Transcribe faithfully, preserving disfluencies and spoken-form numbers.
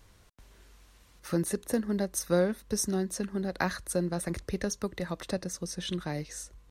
Von siebzehnhundertzwölf bis neunzehnhundertachtzehn war Sankt Petersburg die Hauptstadt des Russischen Reichs.